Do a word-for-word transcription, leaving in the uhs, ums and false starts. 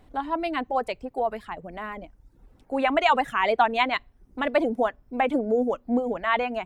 แล้วถ้าไม่งั้นโปรเจกต์ที่กูเอาไปขายหัวหน้าเนี่ยกูยังไม่ได้เอาไปขายเลยตอนนี้เนี่ยมันไปถึงหัวไปถึงมือหัวมือหัวหน้าได้ไง